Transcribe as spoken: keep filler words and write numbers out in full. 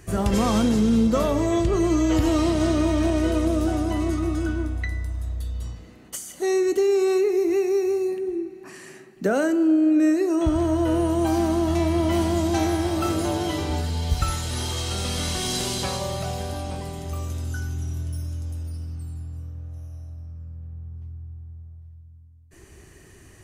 Zaman doğru sevdiğim dönmüyor.